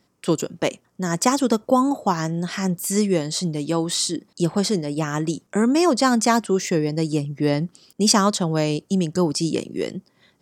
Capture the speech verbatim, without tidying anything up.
做准备。那家族的光环和资源是你的优势，也会是你的压力。而没有这样家族血缘的演员，你想要成为一名歌舞伎演员，